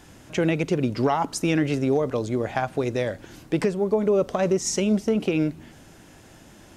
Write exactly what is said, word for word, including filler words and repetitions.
Electronegativity drops the energy of the orbitals. You are halfway there. Because we're going to apply this same thinking